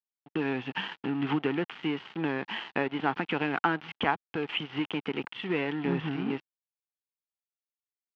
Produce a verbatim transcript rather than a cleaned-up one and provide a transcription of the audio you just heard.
de au niveau de l'autisme, heu, des enfants qui auraient un handicap euh, physique, intellectuel, heu, Mmh. c'est